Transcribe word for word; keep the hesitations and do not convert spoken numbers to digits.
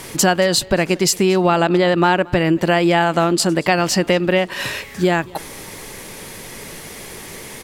Jades per aquest estiu a l'Ametlla de Mar per entrar ja doncs, de cara al setembre ja